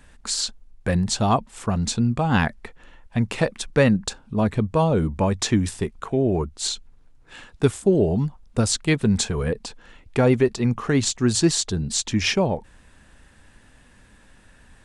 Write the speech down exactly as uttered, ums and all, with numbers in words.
bent up front and back, and kept bent like a bow by two thick cords. The form thus given to it gave it increased resistance to shock.